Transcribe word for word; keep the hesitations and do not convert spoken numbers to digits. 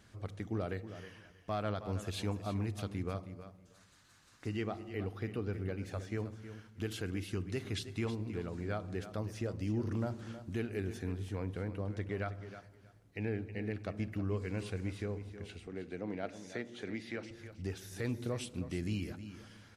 particulares para la concesión administrativa que lleva el objeto de realización del servicio de gestión de la unidad de estancia diurna del excelentísimo Ayuntamiento de Antequera en el, en el capítulo, en el servicio que se suele denominar servicios de centros de día.